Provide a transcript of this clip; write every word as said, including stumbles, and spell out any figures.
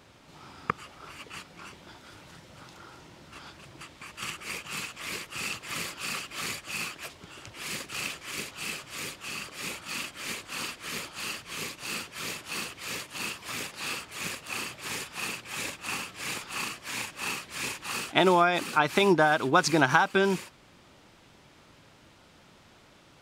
Anyway, I think that what's gonna happen